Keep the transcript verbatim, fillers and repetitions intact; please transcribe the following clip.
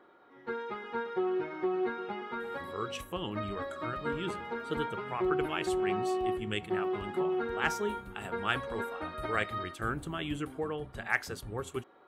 Verge phone you are currently using so that the proper device rings if you make an outgoing call. Lastly, I have my profile where I can return to my user portal to access more switches.